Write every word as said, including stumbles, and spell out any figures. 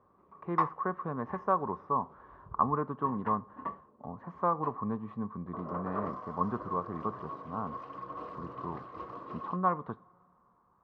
케이비에스 쿨 에프엠의 새싹으로서 아무래도 좀 이런 어, 새싹으로 보내주시는 분들이 눈에 이렇게 먼저 들어와서 읽어드렸지만 우리 또 첫날부터